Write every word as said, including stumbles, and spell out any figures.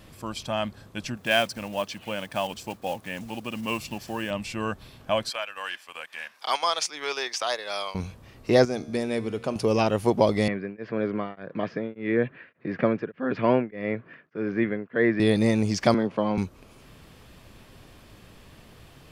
First time that your dad's going to watch you play in a college football game. A little bit emotional for you, I'm sure. How excited are you for that game? I'm honestly really excited. Um, he hasn't been able to come to a lot of football games, and this one is my, my senior year. He's coming to the first home game, so it's even crazier. And then he's coming from